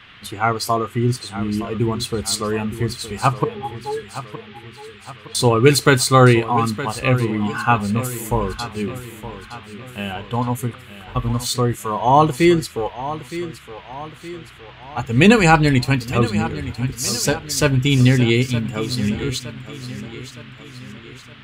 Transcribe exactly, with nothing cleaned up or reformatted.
So we harvest all our fields because we, I do want to spread slurry on the fields because we have put. So I will spread slurry on whatever we have enough for to do. Uh, I don't know if we have enough slurry for all the fields, for all the fields, for all the fields. At the minute we have nearly twenty thousand. We have nearly twenty, seventeen, nearly eighteen thousand liters.